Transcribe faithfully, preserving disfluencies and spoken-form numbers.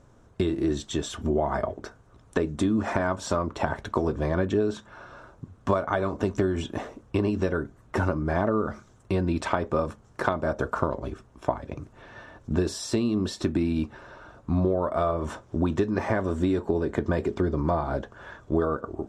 is just wild. They do have some tactical advantages, but I don't think there's any that are going to matter in the type of combat they're currently fighting. This seems to be more of, we didn't have a vehicle that could make it through the mud. We're